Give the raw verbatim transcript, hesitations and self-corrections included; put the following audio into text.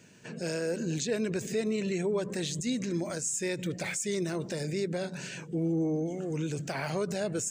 الجانب الثاني اللي هو تجديد المؤسسات وتحسينها وتهذيبها وتعهدها